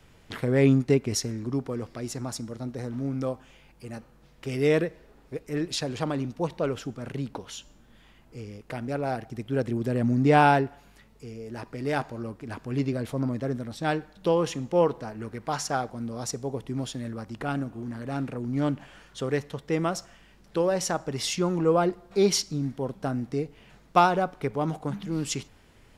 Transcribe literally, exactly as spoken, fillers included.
el G veinte, que es el grupo de los países más importantes del mundo, en querer, él ya lo llama el impuesto a los súper ricos, eh, cambiar la arquitectura tributaria mundial, eh, las peleas por lo que, las políticas del Fondo Monetario Internacional, todo eso importa. Lo que pasa cuando hace poco estuvimos en el Vaticano, con una gran reunión sobre estos temas, toda esa presión global es importante para que podamos construir un sistema.